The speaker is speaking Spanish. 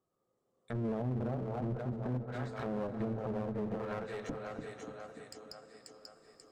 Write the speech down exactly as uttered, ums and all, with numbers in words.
En la umbra, la umbra, la umbra, la umbra, la umbra, la umbra, la umbra, la umbra,